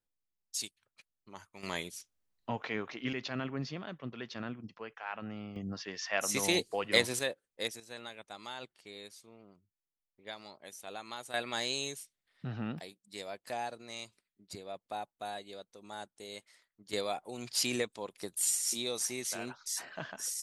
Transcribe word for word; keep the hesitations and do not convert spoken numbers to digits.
Sí, más con maíz. Ok, ok. ¿Y le echan algo encima? De pronto le echan algún tipo de carne, no sé, Sí, cerdo, sí, pollo. ese es el, ese es el nacatamal, que es un, digamos, está la masa del maíz, Ujú. ahí lleva carne, lleva papa, lleva tomate, lleva un chile, porque sí o sí, si Claro. un,